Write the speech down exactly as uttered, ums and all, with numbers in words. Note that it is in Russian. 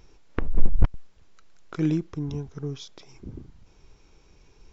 клип не грусти